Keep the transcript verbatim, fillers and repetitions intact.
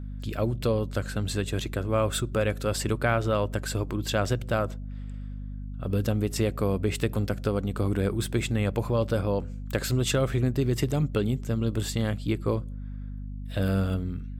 auto, tak jsem si začal říkat, wow, super, jak to asi dokázal, tak se ho budu třeba zeptat. A byly tam věci jako běžte kontaktovat někoho, kdo je úspěšný a pochvalte ho. Tak jsem začal všechny ty věci tam plnit, tam byly prostě nějaký jako um,